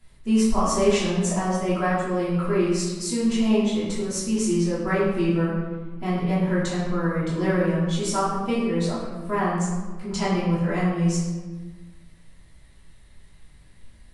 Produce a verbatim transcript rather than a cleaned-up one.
These pulsations, as they gradually increased, soon changed into a species of brain fever, and in her temporary delirium she saw the figures of her friends contending with her enemies.